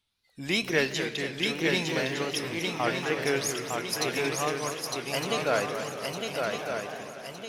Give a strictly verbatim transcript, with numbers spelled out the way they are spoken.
Lee graduated leading manuals in hard breakers, steering hard, and the guide, and the guide, guide.